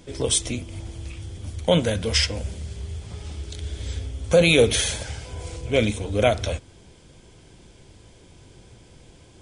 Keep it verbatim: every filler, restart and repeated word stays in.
svjetlosti, onda je došao period velikog rata.